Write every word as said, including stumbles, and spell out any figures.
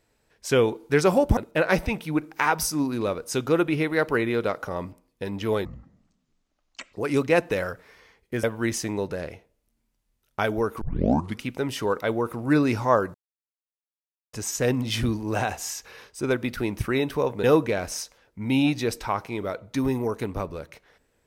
So there's a whole part, and I think you would absolutely love it. So go to behavior up radio dot com and join. What you'll get there is every single day. I work to keep them short. I work really hard to send you less. So they're between three and twelve minutes. No guests, me just talking about doing work in public.